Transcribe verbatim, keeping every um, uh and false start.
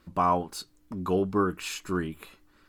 about Goldberg's streak